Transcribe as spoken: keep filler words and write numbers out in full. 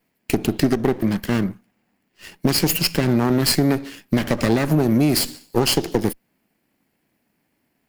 και το τι δεν πρέπει να κάνουμε. Μέσα στους κανόνες είναι να καταλάβουμε εμείς ως εκπαιδευτικοί